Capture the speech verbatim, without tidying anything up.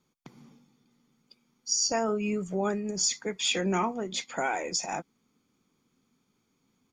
So you've won the Scripture Knowledge Prize, have you?